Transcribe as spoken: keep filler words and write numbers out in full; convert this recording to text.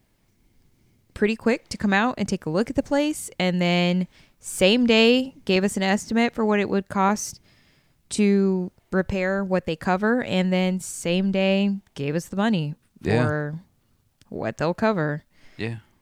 pretty quick to come out and take a look at the place. And then same day gave us an estimate for what it would cost to repair what they cover. And then same day gave us the money for yeah. what they'll cover. Yeah.